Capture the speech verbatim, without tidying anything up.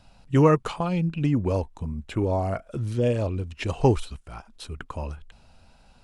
You are kindly welcome to our Vale of Jehoshaphat, so to call it.